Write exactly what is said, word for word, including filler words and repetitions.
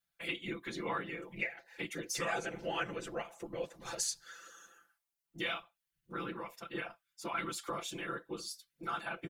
I hate you because you are you. Yeah. Patriots. two thousand one was rough for both of us. Yeah. Really rough time. Yeah. So I was crushed and Eric was not happy